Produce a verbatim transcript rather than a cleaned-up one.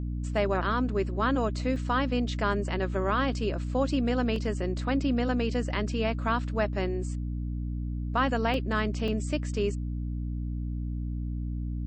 They were armed with one or two five-inch guns and a variety of forty millimeter and twenty millimeter anti-aircraft weapons. By the late nineteen sixties,